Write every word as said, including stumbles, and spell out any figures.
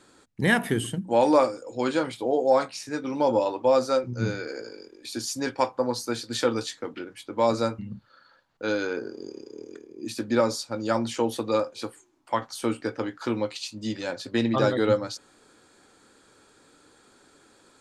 Ne yapıyorsun? Valla hocam işte o, o anki sinir duruma bağlı. Bazen e, Hı işte sinir patlaması da işte dışarıda çıkabilirim. İşte bazen hı. e, işte biraz hani yanlış olsa da işte farklı sözcükle tabii kırmak için değil yani. İşte beni bir daha Anladım. göremez.